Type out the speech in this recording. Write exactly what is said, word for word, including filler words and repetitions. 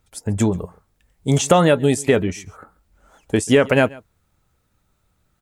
собственно, Дюну. И не читал ни одну из следующих. То есть я, понятно...